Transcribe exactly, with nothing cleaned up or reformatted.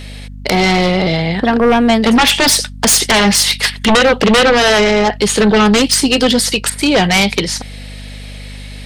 É, estrangulamento. É uma espécie, é, primeiro, primeiro é estrangulamento seguido de asfixia, né? Que eles